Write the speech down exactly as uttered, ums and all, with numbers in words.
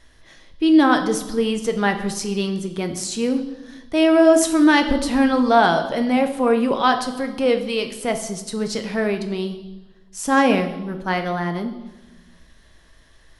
Be not displeased at my proceedings against you. They arose from my paternal love, and therefore you ought to forgive the excesses to which it hurried me." "Sire," replied Aladdin,